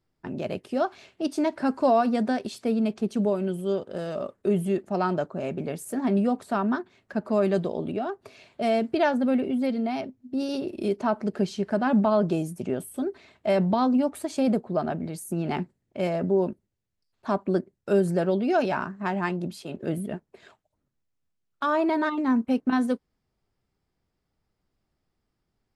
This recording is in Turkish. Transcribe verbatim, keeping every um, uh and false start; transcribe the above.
gerekiyor. İçine kakao ya da işte yine keçi boynuzu e, özü falan da koyabilirsin. Hani yoksa ama kakaoyla da oluyor. E, biraz da böyle üzerine bir tatlı kaşığı kadar bal gezdiriyorsun. E, bal yoksa şey de kullanabilirsin yine. E, bu tatlı özler oluyor ya, herhangi bir şeyin özü. Aynen aynen, pekmez de